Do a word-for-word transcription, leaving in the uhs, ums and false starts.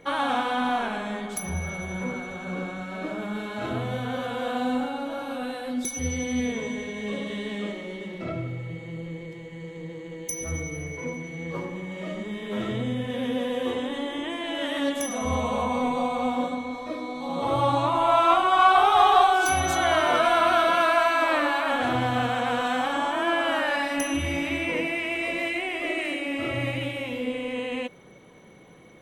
安城市。